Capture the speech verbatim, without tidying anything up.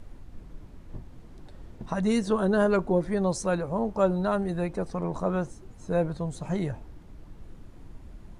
حديث أن أهلك وفينا الصالحون، قال نعم إذا كثر الخبث ثابت صحيح.